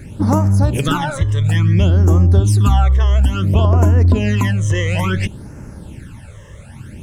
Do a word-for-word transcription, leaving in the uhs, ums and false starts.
Wir waren sieht den Himmel und es war keine Wolke in See.